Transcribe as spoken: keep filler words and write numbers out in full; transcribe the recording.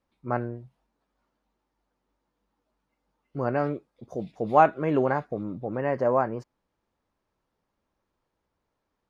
มันเหมือนผมผมว่าไม่รู้นะผมผมไม่แน่ใจว่าอันนี้